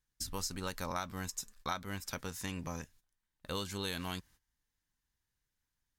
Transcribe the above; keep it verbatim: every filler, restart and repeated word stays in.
It's supposed to be like a labyrinth, labyrinth type of thing, but it was really annoying.